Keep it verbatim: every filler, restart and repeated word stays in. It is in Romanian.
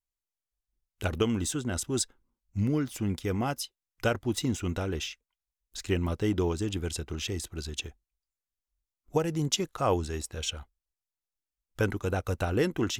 Dar Domnul Iisus ne-a spus, mulți sunt chemați, dar puțini sunt aleși. Scrie în Matei douăzeci, versetul șaisprezece. Oare din ce cauză este așa? Pentru că dacă talentul și